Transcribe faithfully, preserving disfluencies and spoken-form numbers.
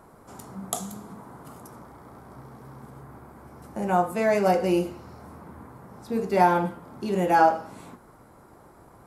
And I'll very lightly smooth it down, even it out.